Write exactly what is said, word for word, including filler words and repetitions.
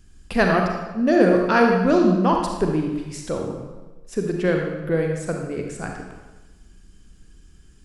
"Cannot, no, I will not believe he stole," said the German, growing suddenly excited.